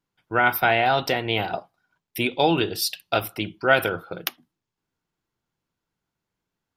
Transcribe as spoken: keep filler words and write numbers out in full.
Raphael Daniel, the oldest of the Brotherhood.